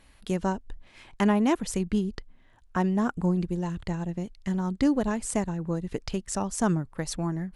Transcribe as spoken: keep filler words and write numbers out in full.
give up, and I never say beat. I'm not going to be laughed out of it, and I'll do what I said I would if it takes all summer, Chris Warner.